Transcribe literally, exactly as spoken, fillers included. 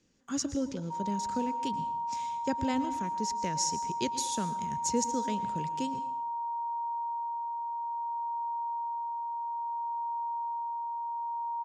også er blevet glade for deres kollagen. Jeg blander faktisk deres C P et, som er testet ren kollagen,